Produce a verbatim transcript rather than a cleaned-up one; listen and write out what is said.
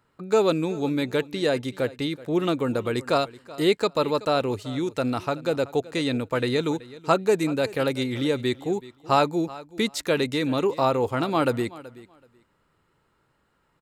ಹಗ್ಗವನ್ನು ಒಮ್ಮೆ ಗಟ್ಟಿಯಾಗಿ ಕಟ್ಟಿ ಪೂರ್ಣಗೊಂಡ ಬಳಿಕ, ಏಕ ಪರ್ವತಾರೋಹಿಯು ತನ್ನ ಹಗ್ಗದ ಕೊಕ್ಕೆಯನ್ನು ಪಡೆಯಲು ಹಗ್ಗದಿಂದ ಕೆಳಗೆ ಇಳಿಯಬೇಕು ಹಾಗೂ ಪಿಚ್ ಕಡೆಗೆ ಮರು ಆರೋಹಣ ಮಾಡಬೇಕು.